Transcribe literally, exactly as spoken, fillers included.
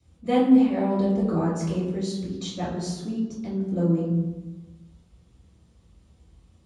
Then the herald of the gods gave her speech that was sweet and flowing.